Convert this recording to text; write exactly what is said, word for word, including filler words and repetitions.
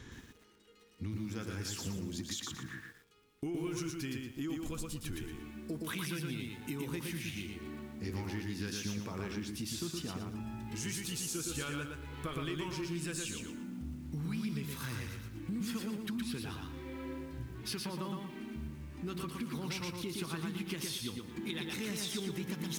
Nous nous adresserons aux exclus, aux rejetés et aux prostituées, aux prisonniers et aux réfugiés. Évangélisation par la justice sociale. Justice sociale par l'évangélisation. Oui, mes frères, nous ferons tout cela. Cependant, notre plus grand chantier sera l'éducation et la création d'établissements